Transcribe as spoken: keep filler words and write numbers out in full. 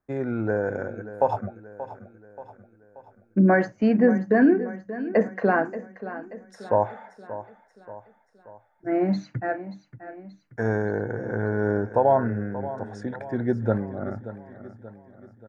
ال- الفخمة. مرسيدس بنز اس كلاس. صح صح صح صح. ماشي حلو. آه، طبعا تفاصيل كتير جدا